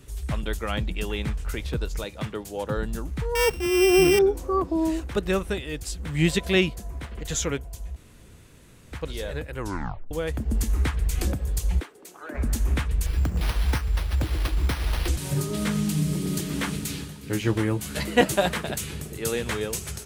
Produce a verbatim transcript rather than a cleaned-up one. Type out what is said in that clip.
underground alien creature that's like underwater and you're. But the other thing, it's musically, it just sort of. But it's yeah. in, a, in a way. There's your wheel. The alien wheel.